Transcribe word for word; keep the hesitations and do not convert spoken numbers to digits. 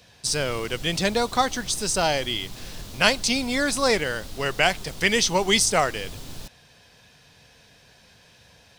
Episode of Nintendo Cartridge Society. nineteen years later, we're back to finish what we started.